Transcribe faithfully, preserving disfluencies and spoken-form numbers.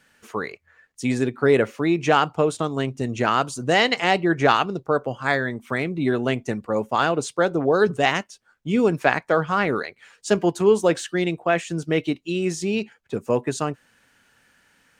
free. It's easy to create a free job post on LinkedIn Jobs, then add your job in the purple hiring frame to your LinkedIn profile to spread the word that you, in fact, are hiring. Simple tools like screening questions make it easy to focus on